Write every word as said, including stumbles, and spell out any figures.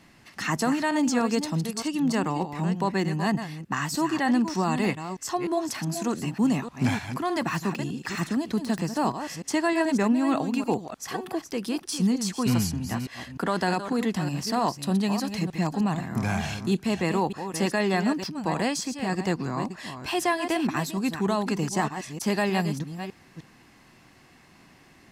가정이라는 지역의 전투 책임자로 병법에 능한 마속이라는 부하를 선봉 장수로 내보내요. 네. 그런데 마속이 가정에 도착해서 제갈량의 명령을 어기고 산 꼭대기에 진을 치고 있었습니다. 음. 그러다가 포위를 당해서 전쟁에서 대패하고 말아요. 네. 이 패배로 제갈량은 북벌에 실패하게 되고요. 패장이 된 마속이 돌아오게 되자 제갈량이